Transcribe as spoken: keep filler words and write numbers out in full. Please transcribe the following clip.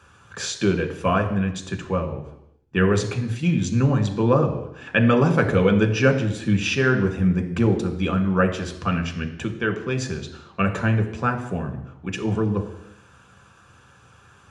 stood at five minutes to twelve. There was a confused noise below, and Malefico and the judges who shared with him the guilt of the unrighteous punishment took their places on a kind of platform which overlooked